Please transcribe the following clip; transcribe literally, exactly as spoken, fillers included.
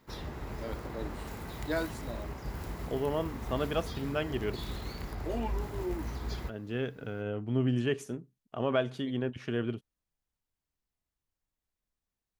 Evet olur. Gelsin abi. O zaman sana biraz filmden geliyorum. Olur olur olur. Bence e, bunu bileceksin. Ama belki yine düşürebiliriz.